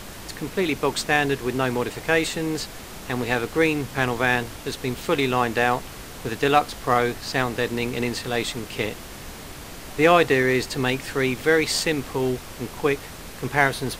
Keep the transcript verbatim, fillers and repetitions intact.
It's completely bog standard with no modifications, and we have a green panel van that's been fully lined out with a Deluxe Pro sound deadening and insulation kit. The idea is to make three very simple and quick comparisons